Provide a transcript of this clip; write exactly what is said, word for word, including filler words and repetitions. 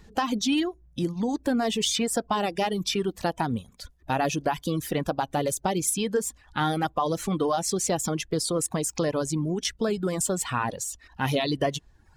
Tardio e luta na justiça para garantir o tratamento. Para ajudar quem enfrenta batalhas parecidas, a Ana Paula fundou a Associação de Pessoas com Esclerose Múltipla e Doenças Raras. A realidade